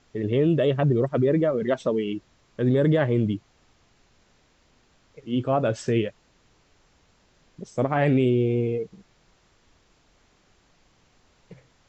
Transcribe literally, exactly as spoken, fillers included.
الهند اي حد بيروحها بيرجع، وما يرجعش طبيعي، لازم يرجع هندي. دي قاعده اساسيه. بس الصراحه يعني